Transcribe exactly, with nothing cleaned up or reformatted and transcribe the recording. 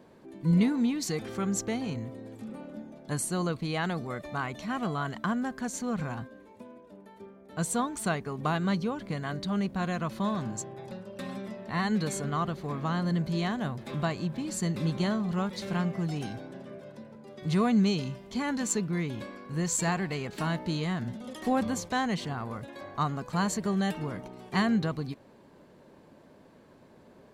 New music from Spain. A solo piano work by Catalan Anna Casurra. A song cycle by Mallorcan Antoni Parera Fons. And a sonata for violin and piano by Ibisan Miguel Roch Francolí. Join me, Candice Agree, this Saturday at five p.m. for the Spanish Hour on the Classical Network and W.